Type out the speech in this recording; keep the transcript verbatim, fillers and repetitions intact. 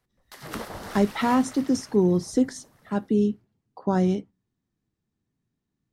I passed at the school six happy, quiet